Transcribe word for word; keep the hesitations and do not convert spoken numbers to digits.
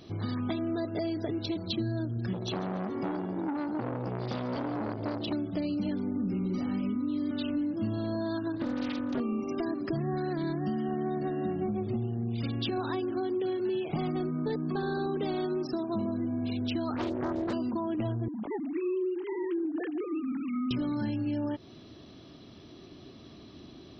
Ánh mắt ấy vẫn chất chứa cả trong ước mơ. Từng ta trong tay nhau mình lại như chưa từng xa cách. Cho anh hôn đôi mi em mất bao đêm rồi, cho anh không bao cô đơn, cho anh yêu em.